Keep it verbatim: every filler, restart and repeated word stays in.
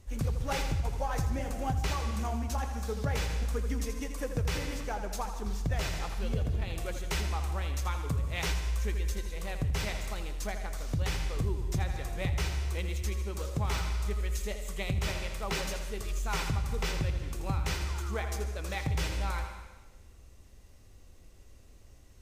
In your place, a wise man once told me, homie, life is a race. For you to get to the finish, gotta watch your mistakes. I feel yeah. the pain rushing through my brain, final with X. Triggers hit your heaven, cats slanging crack out the left. But who has your back? In the streets filled with crime, different sets, gang banging, throwing up city signs. My clip will make you blind. Strapped with the Mac and the nine.